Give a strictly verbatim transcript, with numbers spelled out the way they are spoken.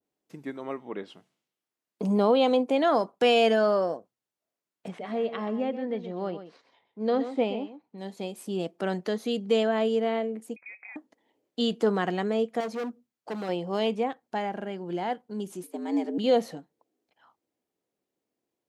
sintiendo mal por eso. No, obviamente no, pero es ahí, ahí es donde yo voy. No sé, no sé si de pronto sí deba ir al psiquiatra y tomar la medicación, como dijo ella, para regular mi sistema nervioso.